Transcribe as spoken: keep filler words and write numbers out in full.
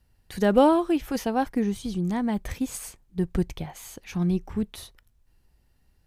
Tout d'abord, il faut savoir que je suis une amatrice de podcasts. J'en écoute